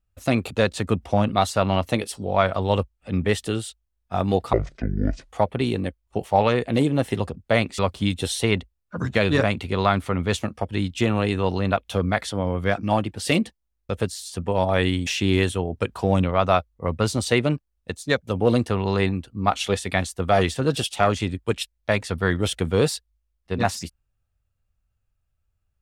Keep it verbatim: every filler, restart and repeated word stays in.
I think that's a good point, Marcel, and I think it's why a lot of investors are more comfortable with property in their portfolio. And even if you look at banks, like you just said, if you go to the yeah. bank to get a loan for an investment property, generally they'll lend up to a maximum of about ninety percent. If it's to buy shares or Bitcoin or other, or a business even, it's yep. they're willing to lend much less against the value. So that just tells you which banks are very risk averse. There yes. must be